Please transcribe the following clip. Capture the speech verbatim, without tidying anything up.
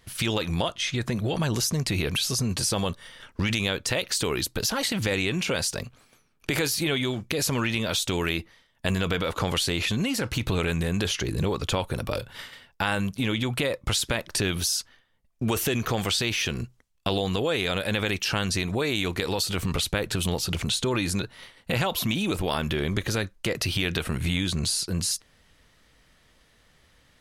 feel like much. You think, what am I listening to here? I'm just listening to someone reading out tech stories. But it's actually very interesting because, you know, you'll get someone reading out a story and then there'll be a bit of conversation. And these are people who are in the industry. They know what they're talking about. And, you know, you'll get perspectives within conversation along the way. In a very transient way, you'll get lots of different perspectives and lots of different stories. And it, it helps me with what I'm doing because I get to hear different views and... and